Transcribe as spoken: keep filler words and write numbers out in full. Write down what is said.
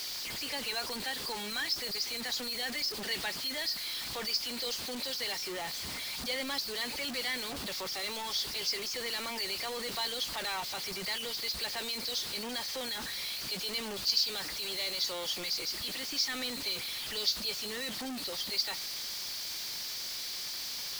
que va a contar con más de trescientas unidades repartidas por distintos puntos de la ciudad. Y además, durante el verano reforzaremos el servicio de La Manga y de Cabo de Palos para facilitar los desplazamientos en una zona que tiene muchísima actividad en esos meses. Y precisamente los diecinueve puntos de esta